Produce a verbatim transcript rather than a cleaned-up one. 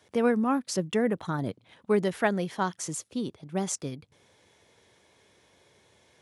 There were marks of dirt upon it, where the friendly fox's feet had rested.